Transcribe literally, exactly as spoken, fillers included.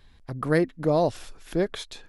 A great gulf fixed